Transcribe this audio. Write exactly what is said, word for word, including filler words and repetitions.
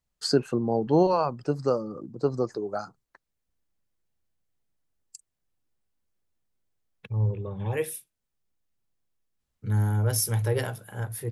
تفصل في الموضوع بتفضل بتفضل توجعك. اه والله عارف. انا بس محتاج أقف- اقفل